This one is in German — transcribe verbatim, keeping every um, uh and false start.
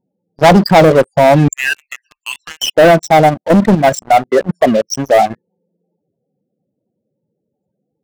Radikale Reformen werden den Verbrauchern, Steuerzahlern und den meisten Landwirten von Nutzen sein.